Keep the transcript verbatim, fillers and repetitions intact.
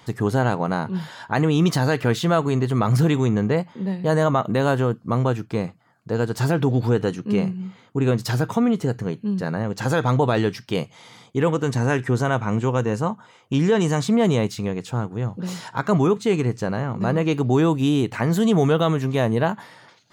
교사를 하거나 음. 아니면 이미 자살 결심하고 있는데 좀 망설이고 있는데 네. 야 내가 막 내가 저 망봐줄게. 내가 저 자살 도구 구해다 줄게. 음. 우리가 이제 자살 커뮤니티 같은 거 있잖아요. 음. 자살 방법 알려줄게. 이런 것들은 자살 교사나 방조가 돼서 일 년 이상 십 년 이하의 징역에 처하고요. 네. 아까 모욕죄 얘기를 했잖아요. 네. 만약에 그 모욕이 단순히 모멸감을 준 게 아니라